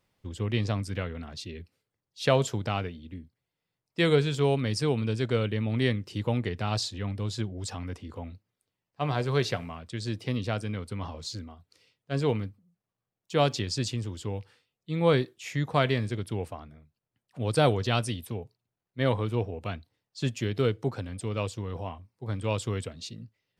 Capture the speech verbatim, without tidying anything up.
比如说链上资料有哪些，消除大家的疑虑。第二个是说，每次我们的这个联盟链提供给大家使用都是无偿的提供，他们还是会想嘛，就是天底下真的有这么好事吗？但是我们就要解释清楚说，因为区块链的这个做法呢，我在我家自己做，没有合作伙伴，是绝对不可能做到数位化，不可能做到数位转型。